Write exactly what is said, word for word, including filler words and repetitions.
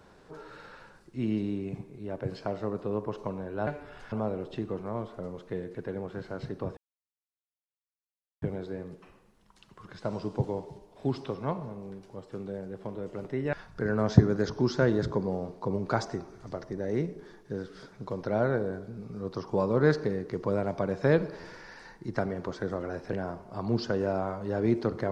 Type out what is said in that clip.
Y, y a pensar sobre todo pues con el alma de los chicos, ¿no? Sabemos que, que tenemos esas situaciones de pues que estamos un poco justos, ¿no? En cuestión de, de fondo de plantilla, pero no sirve de excusa y es como, como un casting. A partir de ahí es encontrar eh, otros jugadores que, que puedan aparecer y también pues eso, agradecer a, a Musa y a, y a Víctor que